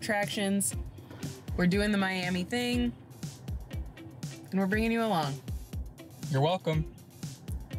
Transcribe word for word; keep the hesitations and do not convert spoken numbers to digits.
attractions. We're doing the Miami thing, and we're bringing you along. You're welcome.